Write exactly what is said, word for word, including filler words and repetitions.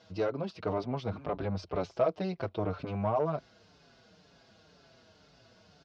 Диагностика возможных проблем с простатой, которых немало.